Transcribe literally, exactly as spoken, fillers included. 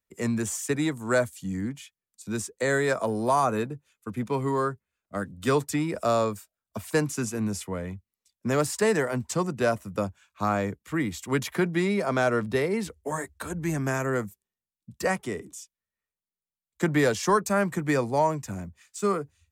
in this city of refuge, so this area allotted for people who are, are guilty of offenses in this way, and they must stay there until the death of the high priest, which could be a matter of days or it could be a matter of decades. Could be a short time, could be a long time. So